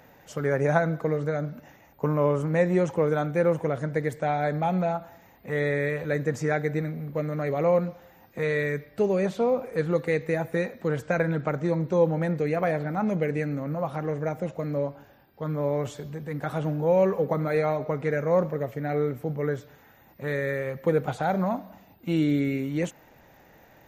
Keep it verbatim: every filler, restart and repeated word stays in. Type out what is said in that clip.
solidaridad con los, delan- con los medios, con los delanteros, con la gente que está en banda, eh, la intensidad que tienen cuando no hay balón. Eh, todo eso es lo que te hace pues, estar en el partido en todo momento, ya vayas ganando o perdiendo, no bajar los brazos cuando, cuando te, te encajas un gol o cuando haya cualquier error, porque al final el fútbol es, eh, puede pasar, ¿no? Y, y eso